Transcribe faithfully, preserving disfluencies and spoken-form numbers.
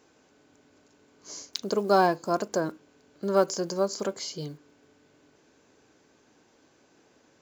другая карта двадцать два сорок семь